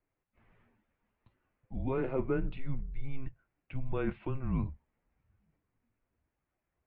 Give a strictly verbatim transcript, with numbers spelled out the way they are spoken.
Why haven't you been to my funeral?